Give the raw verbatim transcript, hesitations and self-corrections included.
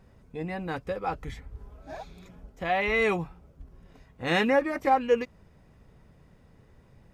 የኔ እናት እባክሽ ታየው እኔ ቤት ያለ